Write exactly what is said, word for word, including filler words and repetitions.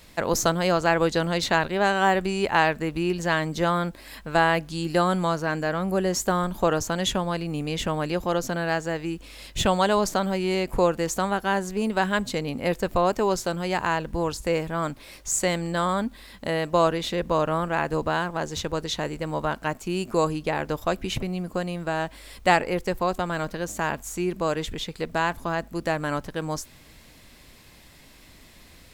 در استان‌های آذربایجان‌های شرقی و غربی، اردبیل، زنجان و گیلان، مازندران، گلستان، خراسان شمالی، نیمه شمالی خراسان رضوی، شمال استان‌های کردستان و قزوین و همچنین ارتفاعات استان‌های البرز، تهران، سمنان بارش باران، رعد و برق، وزش باد شدید موقتی، گاهی گرد و خاک پیش بینی می‌کنیم و در ارتفاعات و مناطق سردسیر بارش به شکل برف خواهد بود. در مناطق مست